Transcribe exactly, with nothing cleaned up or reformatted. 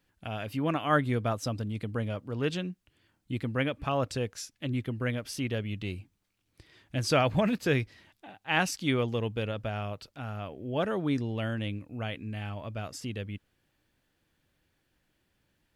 Uh, if you want to argue about something, you can bring up religion, you can bring up politics, and you can bring up C W D. And so I wanted to ask you a little bit about uh, what are we learning right now about C W D?